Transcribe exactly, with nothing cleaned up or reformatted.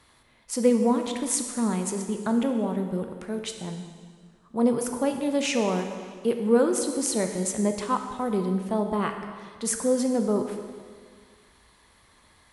So they watched with surprise as the underwater boat approached them. When it was quite near the shore, it rose to the surface and the top parted and fell back, disclosing a boat